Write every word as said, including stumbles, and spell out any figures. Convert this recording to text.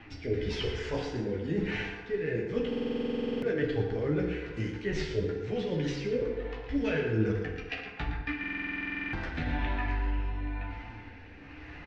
Qui sont forcément liées. Quelle est votre la métropole et quelles sont vos ambitions pour elle?